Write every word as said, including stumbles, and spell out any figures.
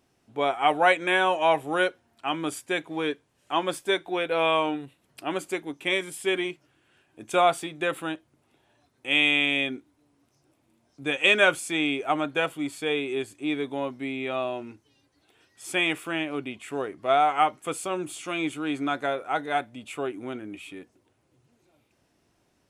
But I, right now, off rip, I'm gonna stick with I'm gonna stick with um I'm gonna stick with Kansas City until I see different. And the N F C, I'm gonna definitely say is either gonna be um San Fran or Detroit. But I, I, for some strange reason, I got I got Detroit winning the shit.